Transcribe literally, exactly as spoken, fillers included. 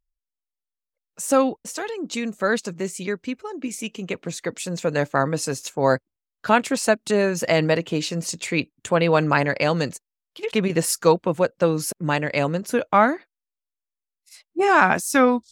So, starting June first of this year, people in B C can get prescriptions from their pharmacists for contraceptives and medications to treat twenty-one minor ailments. Can you give me the scope of what those minor ailments are? Yeah. So